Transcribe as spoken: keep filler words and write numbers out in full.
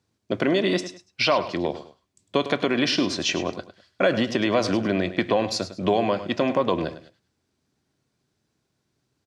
На примере есть жалкий лох. Тот, который лишился чего-то. Родителей, возлюбленной, питомца, дома и тому подобное.